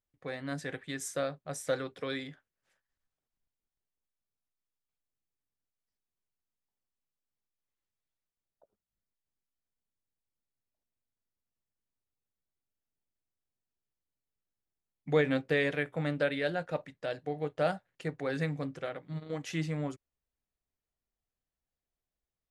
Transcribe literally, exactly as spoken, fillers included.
Pueden hacer fiesta hasta el otro día. Bueno, te recomendaría la capital, Bogotá, que puedes encontrar muchísimos